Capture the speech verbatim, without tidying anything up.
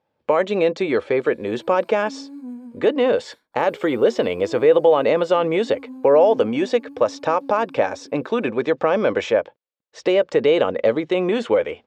Barging into your favorite news podcasts? Good news. Ad-free listening is available on Amazon Music for all the music plus top podcasts included with your Prime membership. Stay up to date on everything newsworthy